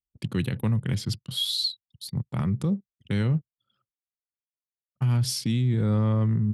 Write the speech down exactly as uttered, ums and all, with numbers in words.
Digo, ya cuando creces, pues, pues no tanto, creo. Ah, sí,